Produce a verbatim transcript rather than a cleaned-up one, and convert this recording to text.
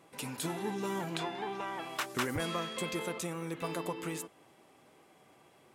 King too long. Remember twenty thirteen lipanga kwa priest.